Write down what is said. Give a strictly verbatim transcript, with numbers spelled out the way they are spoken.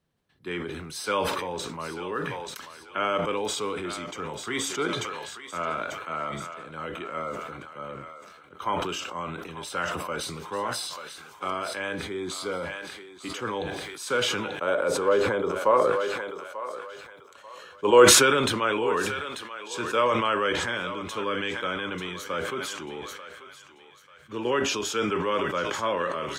David himself calls him my Lord, uh, but also his eternal priesthood, uh, um, and, uh, uh, accomplished on in his sacrifice on the cross, uh, and his uh, eternal session uh, at the right hand of the Father. The Lord said unto my Lord, sit thou on my right hand until I make thine enemies thy footstool. The Lord shall send the rod of thy power out of